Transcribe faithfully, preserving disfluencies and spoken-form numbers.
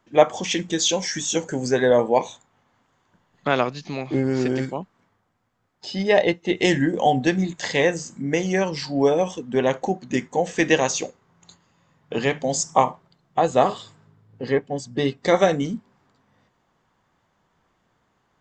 La prochaine question, je suis sûr que vous allez la voir. Alors, dites-moi, c'était Euh, quoi? qui a été élu en deux mille treize meilleur joueur de la Coupe des Confédérations? Réponse A, Hazard. Réponse B, Cavani.